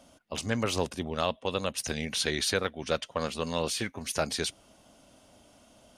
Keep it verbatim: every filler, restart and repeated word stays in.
Els membres del tribunal poden abstenir-se i ser recusats quan es donen les circumstàncies